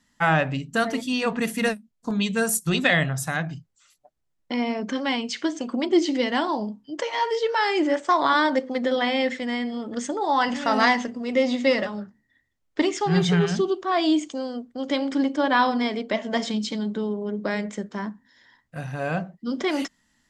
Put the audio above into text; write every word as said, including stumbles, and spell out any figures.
sabe? Tanto que eu prefiro as comidas do inverno, sabe? É, eu também. Tipo assim, comida de verão não tem nada demais. É salada, é comida leve, né? Não- Você não olha e fala, ah, É. essa comida é de verão. Principalmente no sul Uhum. do país, que não, não tem muito litoral, né? Ali perto da Argentina, do Uruguai, onde você tá. Aham. Não tem muito.